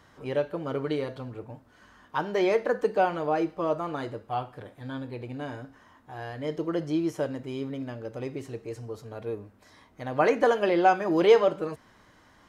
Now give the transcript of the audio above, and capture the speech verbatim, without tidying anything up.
இறக்கம் மறுபடியும் ஏற்றம் இருக்கும். அந்த ஏற்றத்துக்கான வாய்ப்பாக தான் நான் இதை பார்க்குறேன். என்னென்னு கேட்டிங்கன்னா, நேற்று கூட ஜிவி சார் நேற்று ஈவினிங் நாங்கள் தொலைபேசியில் பேசும்போது சொன்னார், எனக்கு வலைத்தளங்கள் எல்லாமே ஒரே வார்த்தை தான்,